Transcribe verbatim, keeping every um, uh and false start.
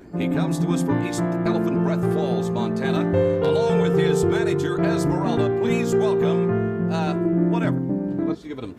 He comes to us from East Elephant Breath Falls, Montana, along with his manager, Esmeralda. Please welcome, uh, whatever. Let's give it him.